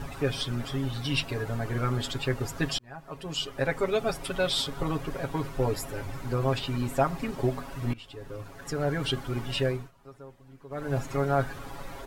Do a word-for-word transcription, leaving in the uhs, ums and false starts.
wiesz, czyli dziś, kiedy to nagrywamy z trzeciego stycznia. Otóż rekordowa sprzedaż produktów Apple w Polsce donosi sam Tim Cook w liście do akcjonariuszy, który dzisiaj został opublikowany na stronach